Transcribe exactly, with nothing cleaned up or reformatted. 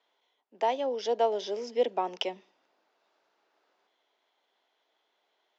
Да, я уже доложил в Сбербанке.